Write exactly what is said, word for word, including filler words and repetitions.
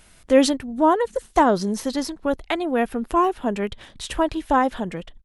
There isn't one of the thousands that isn't worth anywhere from five hundred to twenty-five hundred.